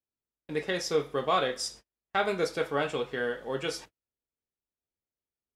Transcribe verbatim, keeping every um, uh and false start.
in the case of robotics, having this differential here, or just